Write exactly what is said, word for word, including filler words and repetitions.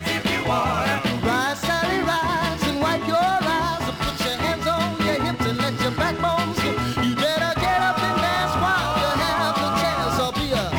If you wanna rise, Sally, rise and wipe your eyes. Put your hands on your hips and let your backbone slip. You better get up and dance while you have the chance. I'll be a